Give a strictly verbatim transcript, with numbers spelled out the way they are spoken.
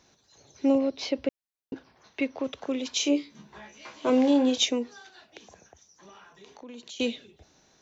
Ну вот все пекут куличи, а мне нечем куличи.